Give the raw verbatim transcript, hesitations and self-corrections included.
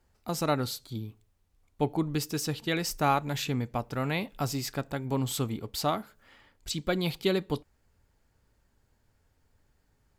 a s radostí. Pokud byste se chtěli stát našimi patrony a získat tak bonusový obsah, případně chtěli pod